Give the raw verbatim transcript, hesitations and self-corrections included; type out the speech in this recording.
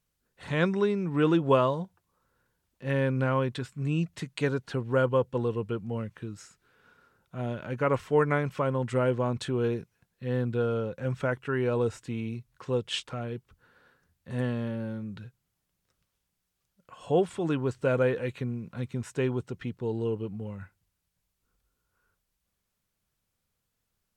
handling really well. And now I just need to get it to rev up a little bit more because uh, I got a four nine final drive onto it and uh, M Factory L S D clutch type. And hopefully with that, I, I can I can stay with the people a little bit more.